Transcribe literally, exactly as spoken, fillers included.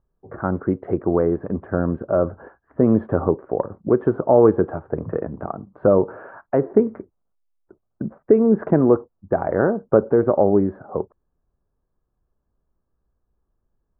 concrete takeaways in terms of things to hope for, which is always a tough thing to end on. So I think things can look dire, but there's always hope.